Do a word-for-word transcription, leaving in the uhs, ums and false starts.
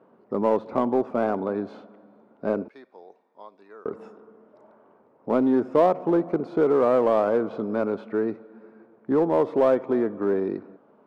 the most humble families and people on the earth. When you thoughtfully consider our lives and ministry, you'll most likely agree